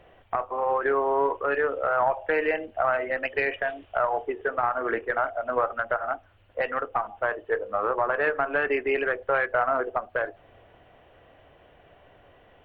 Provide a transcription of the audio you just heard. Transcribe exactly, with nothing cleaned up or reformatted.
അപ്പോൾ ഒരു ഒരു ഓസ്ട്രേലിയൻ ഇമിഗ്രേഷൻ ഓഫീസിൽ നിന്നാണ് വിളിക്കണം എന്ന് പറഞ്ഞിട്ടാണ് എന്നോട് സംസാരിച്ചിരുന്നത്. വളരെ നല്ല രീതിയിൽ വ്യക്തമായിട്ടാണ് അവർ സംസാരിച്ചത്.